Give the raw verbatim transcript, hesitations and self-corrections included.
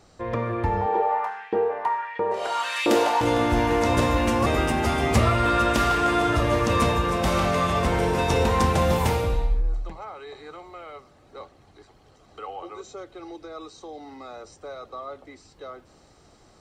Söker en modell som städar, diskar.